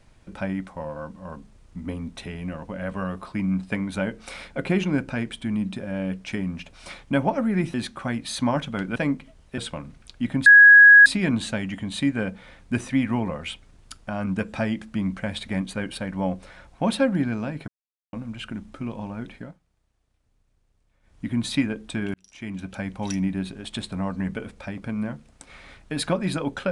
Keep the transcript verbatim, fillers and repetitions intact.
pipe or, or maintain or whatever, or clean things out. Occasionally the pipes do need uh, changed. Now what I really think is quite smart about this, I think this one, you can see inside, you can see the, the three rollers and the pipe being pressed against the outside wall. What I really like, I'm just going to pull it all out here. You can see that to change the pipe all you need is it's just an ordinary bit of pipe in there. It's got these little clips